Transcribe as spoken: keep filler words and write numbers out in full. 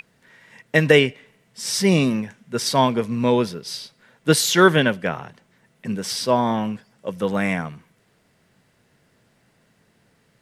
And they sing the song of Moses, the servant of God, and the song of the Lamb.